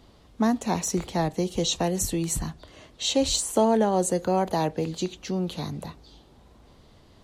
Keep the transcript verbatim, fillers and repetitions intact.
من تحصیل کرده کشور سوئیسم. شش سال آزگار در بلژیک جون کندم.